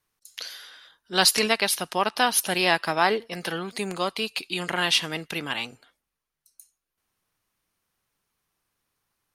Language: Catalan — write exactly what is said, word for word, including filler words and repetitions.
L'estil d'aquesta porta estaria a cavall entre l'últim gòtic i un renaixement primerenc.